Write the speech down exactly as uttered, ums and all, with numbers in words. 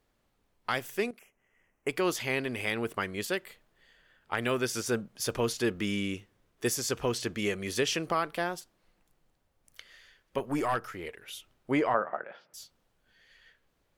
I think it goes hand in hand with my music. I know this is a, supposed to be this is supposed to be a musician podcast, but we are creators. We are artists.